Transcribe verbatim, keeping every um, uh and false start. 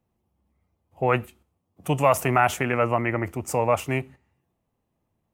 hogy tudva azt, hogy másfél éved van még, amíg tudsz olvasni,